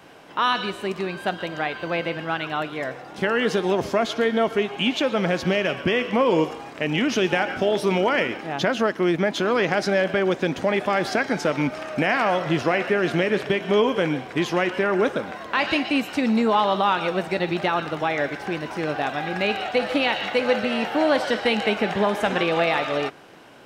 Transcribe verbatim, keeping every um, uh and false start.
Obviously doing something right, the way they've been running all year. Kerri is a little frustrated though. For each of them has made a big move, and usually that pulls them away. Yeah. Cheserek, who we mentioned earlier, hasn't had anybody within twenty-five seconds of him. Now he's right there. He's made his big move, and he's right there with him. I think these two knew all along it was going to be down to the wire between the two of them. I mean, they, they can't, they would be foolish to think they could blow somebody away, I believe.